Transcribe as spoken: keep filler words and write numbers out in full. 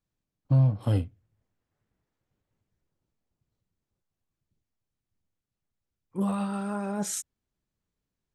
あ、はい。うわー、